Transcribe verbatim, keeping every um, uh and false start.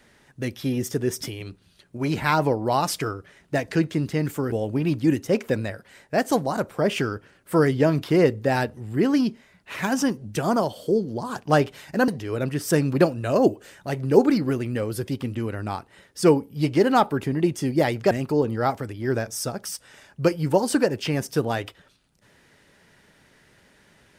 the keys to this team. We have a roster that could contend for it. Well, we need you to take them there. That's a lot of pressure for a young kid that really hasn't done a whole lot. Like, and I'm going to do it. I'm just saying we don't know. Like, nobody really knows if he can do it or not. So you get an opportunity to, yeah, you've got an ankle and you're out for the year. That sucks. But you've also got a chance to, like,